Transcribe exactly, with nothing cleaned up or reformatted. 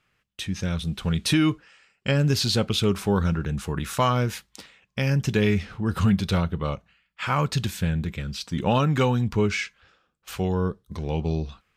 two thousand twenty-two, and this is episode four hundred forty-five, and today we're going to talk about how to defend against the ongoing push for global